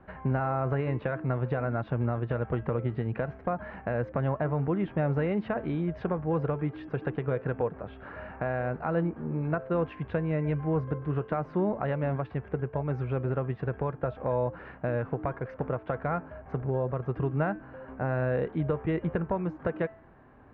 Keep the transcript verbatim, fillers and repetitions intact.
na zajęciach na wydziale naszym, na Wydziale Politologii i Dziennikarstwa z panią Ewą Bulisz miałem zajęcia i trzeba było zrobić coś takiego jak reportaż. Ale na to ćwiczenie nie było zbyt dużo czasu, a ja miałem właśnie wtedy pomysł, żeby zrobić reportaż o chłopakach z Poprawczaka, co było bardzo trudne. I, dopie- i ten pomysł, tak jak